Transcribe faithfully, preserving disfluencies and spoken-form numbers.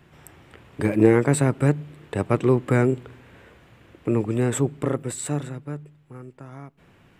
Gak nyangka sahabat, dapat lubang penunggunya super besar sahabat, mantap.